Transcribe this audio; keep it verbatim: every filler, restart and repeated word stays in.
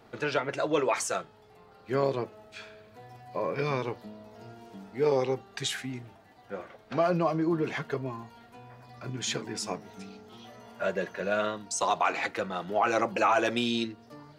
بترجع مثل اول واحسن. يا رب اه يا رب يا رب تشفيني يا رب. مع انه عم يقولوا الحكمة انه الشغله صعبه كثير. هذا الكلام صعب على الحكمة مو على رب العالمين.